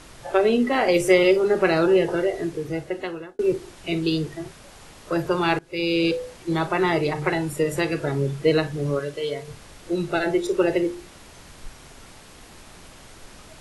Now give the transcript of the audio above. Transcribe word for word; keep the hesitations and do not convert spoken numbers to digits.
Para Vinca, ese es una parada obligatoria, entonces es espectacular porque en Vinca puedes tomarte una panadería francesa que para mí es de las mejores de allá. Un pan de chocolate que